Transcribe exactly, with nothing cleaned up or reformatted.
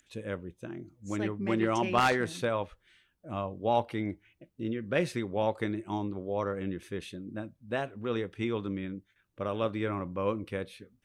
to everything. It's when like you're meditation. When you're all by yourself, uh, walking, and you're basically walking on the water and you're fishing. That that really appealed to me. And but I love to get on a boat and catch